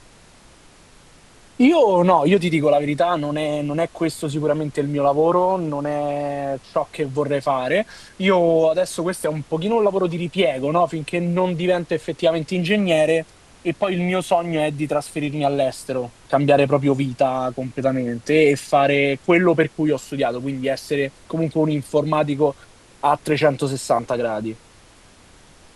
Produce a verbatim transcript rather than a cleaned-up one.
Io no, io ti dico la verità, non è, non è questo sicuramente il mio lavoro, non è ciò che vorrei fare. Io adesso questo è un pochino un lavoro di ripiego, no? Finché non divento effettivamente ingegnere e poi il mio sogno è di trasferirmi all'estero, cambiare proprio vita completamente e fare quello per cui ho studiato, quindi essere comunque un informatico a trecentosessanta gradi.